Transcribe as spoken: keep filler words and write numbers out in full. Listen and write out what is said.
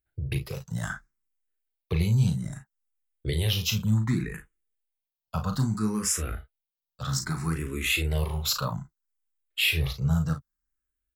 Беготня. Пленение. Меня же чуть не убили. А потом голоса, разговаривающие на русском. Черт, надо